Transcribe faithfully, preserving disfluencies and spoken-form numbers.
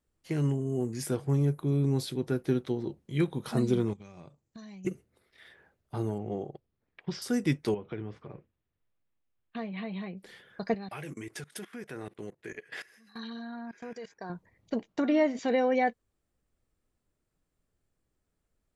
あの、実際翻訳の仕事やってるとよく感じるはい。のが、はい。あの、ポストエディットわかりますか？はいはいはい。わかります。あれめちゃくちゃ増えたなと思って。ああ、そうですか。と、とりあえずそれをやっ